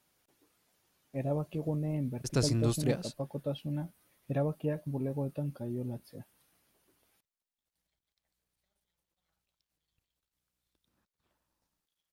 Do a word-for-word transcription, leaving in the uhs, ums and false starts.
Erabakiguneen bertikaltasuna eta opakotasuna, erabakiak bulegoetan kaiolatzea.